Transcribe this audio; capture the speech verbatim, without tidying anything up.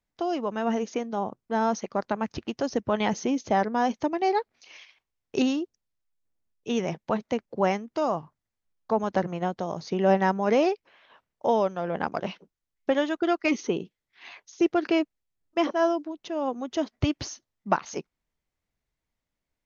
y vos me vas diciendo, no, se corta más chiquito, se pone así, se arma de esta manera y, y después te cuento cómo terminó todo, si lo enamoré o no lo enamoré. Pero yo creo que sí, sí, porque me has dado mucho, muchos tips básicos.